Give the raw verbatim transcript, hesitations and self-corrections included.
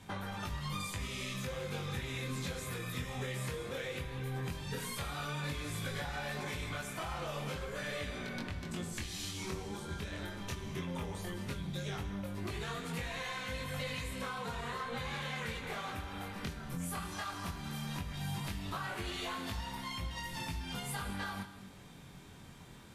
Seeds are the dreams just a few ways away. The sun is the guide, we must follow the rain. The sea goes down to the coast of India. We don't care if it's Power America. Santa Maria, Santa